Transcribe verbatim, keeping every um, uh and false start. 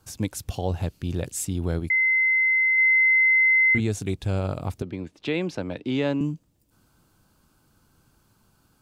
This makes Paul happy. Let's see where we... Three years later, after being with James, I met Ian.